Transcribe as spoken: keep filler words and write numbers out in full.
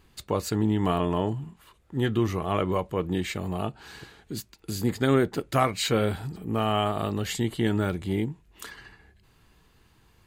z płacę minimalną, niedużo, ale była podniesiona. Zniknęły tarcze na nośniki energii.